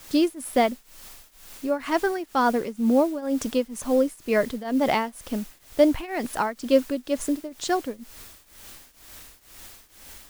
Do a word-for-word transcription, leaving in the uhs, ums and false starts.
Jesus said, "Your heavenly Father is more willing to give his Holy Spirit to them that ask him than parents are to give good gifts unto their children."